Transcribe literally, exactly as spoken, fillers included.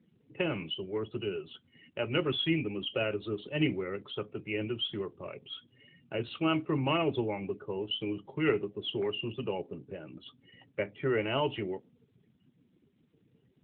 Pens, the worse it is. I've never seen them as bad as this anywhere except at the end of sewer pipes. I swam for miles along the coast, and it was clear that the source was the dolphin pens. Bacteria and algae were